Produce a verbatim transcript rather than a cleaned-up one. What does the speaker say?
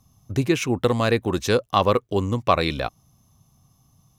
അധിക ഷൂട്ടർമാരെക്കുറിച്ച് അവർ ഒന്നും പറയില്ല.